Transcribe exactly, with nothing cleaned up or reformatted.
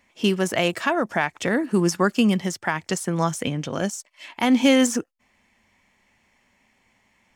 He was a chiropractor who was working in his practice in Los Angeles, and his